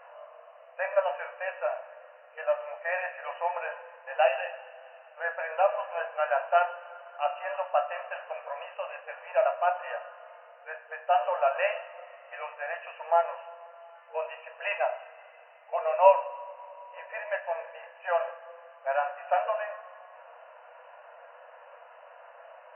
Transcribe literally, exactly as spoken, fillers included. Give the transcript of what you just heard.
Tenga la certeza que las mujeres y los hombres del aire refrendamos nuestra lealtad haciendo patente el compromiso de servir a la patria, respetando la ley y los derechos humanos, con disciplina, con honor y firme convicción, garantizándole